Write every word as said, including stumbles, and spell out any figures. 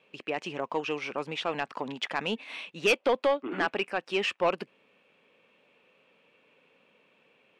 tých piatich rokov, že už rozmýšľajú nad koníčkami. Je toto mm-hmm. napríklad tiež šport,